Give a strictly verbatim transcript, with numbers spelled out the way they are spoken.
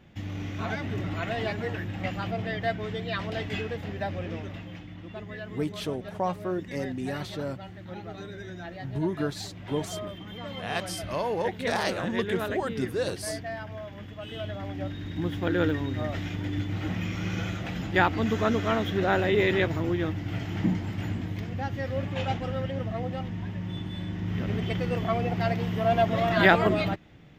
Rachel Crawford and Miasha Brugers Grossman. That's, oh, okay. I'm looking forward to this. या अपन दुकान दुकान सुविधा लाई area भांगुजन सुविधा से रोड चौड़ा करबे बोली भांगुजन केते दूर भांगुजन काढे कि जोड़ा ना पड़ो या अपन